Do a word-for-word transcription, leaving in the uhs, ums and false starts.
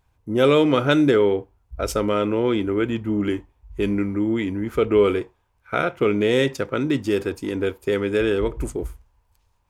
Nyalawma hande o asamano ina waɗi duule hendu ndu ina wifa doole ha tolne capanɗe jeetati e nder temedere e waktu fof.